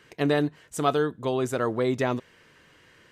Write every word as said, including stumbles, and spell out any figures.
And then some other goalies that are way down the